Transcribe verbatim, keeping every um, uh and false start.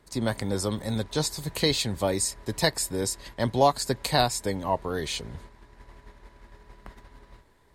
safety mechanism in the justification vice detects this and blocks the casting operation.